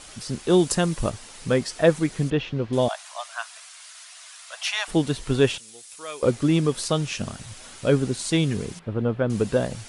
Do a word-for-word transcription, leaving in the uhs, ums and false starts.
It's an ill temper makes every condition of life unhappy. A cheerful disposition will throw a gleam of sunshine over the scenery of a November day.